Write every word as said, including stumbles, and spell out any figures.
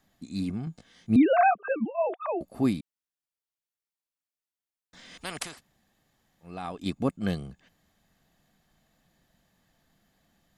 imคุยนั่นคือของเราอีกบทหนึ่ง